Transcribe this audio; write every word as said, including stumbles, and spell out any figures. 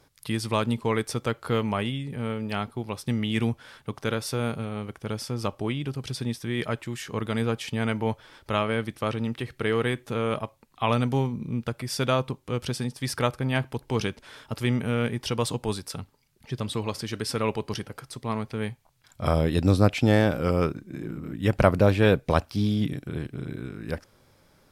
ti z vládní koalice tak mají nějakou vlastně míru, do které se, ve které se zapojí do toho předsednictví, ať už organizačně nebo právě vytvářením těch priorit, a, ale nebo taky se dá to předsednictví zkrátka nějak podpořit. A to vím i třeba z opozice, že tam jsou hlasy, že by se dalo podpořit. Tak co plánujete vy? Jednoznačně je pravda, že platí, jak